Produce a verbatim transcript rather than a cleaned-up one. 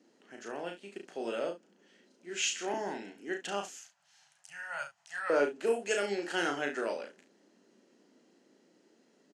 Hydraulic, you could pull it up. You're strong. You're tough. You're a, you're a go-get-em kind of hydraulic.